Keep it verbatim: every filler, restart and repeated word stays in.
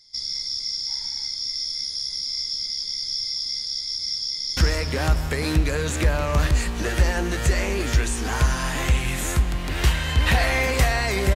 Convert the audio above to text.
Trigger fingers go, living the dangerous life. Hey, hey.